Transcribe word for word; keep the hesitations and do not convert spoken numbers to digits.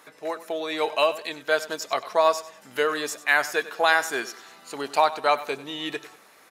Portfolio of investments across various asset classes. So we've talked about the need